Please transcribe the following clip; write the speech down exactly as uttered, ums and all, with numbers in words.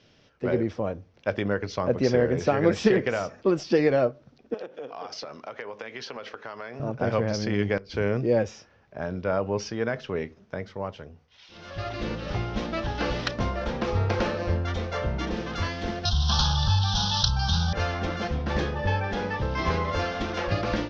think right. it'd be fun. At the American Songbook At the American Series. Songbook Series. Shake it up. Let's shake it up. Awesome. Okay, well, thank you so much for coming. Oh, I hope to see me. you again soon. Yes. And uh, we'll see you next week. Thanks for watching.